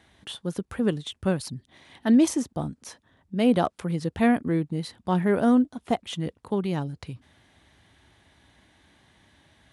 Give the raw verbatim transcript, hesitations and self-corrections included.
was a privileged person, and Missus Bunce made up for his apparent rudeness by her own affectionate cordiality.